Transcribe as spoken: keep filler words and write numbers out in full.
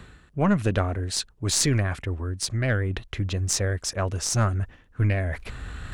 One of the daughters was soon afterwards married to Genseric's eldest son, Huneric.